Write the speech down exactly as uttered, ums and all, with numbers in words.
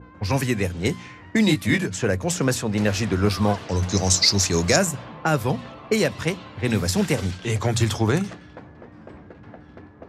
En janvier dernier, une étude sur la consommation d'énergie de logement, en l'occurrence chauffé au gaz, avant et après rénovation thermique. Et qu'ont-ils trouvé ?